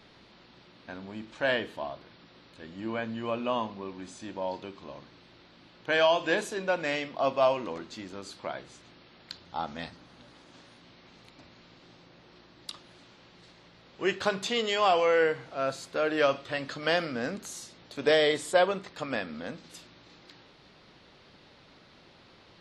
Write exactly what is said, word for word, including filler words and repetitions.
And we pray, Father, that you and you alone will receive all the glory. Pray all this in the name of our Lord Jesus Christ. Amen. We continue our uh, study of Ten Commandments. Today, seventh commandment.